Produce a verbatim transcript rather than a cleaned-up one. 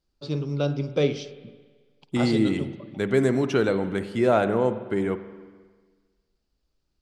haciendo un landing page, haciendo tu... Y depende mucho de la complejidad, ¿no? Pero